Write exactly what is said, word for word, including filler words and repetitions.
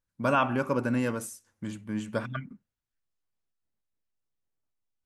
بلعب لياقة بدنية بس، مش مش بحمل.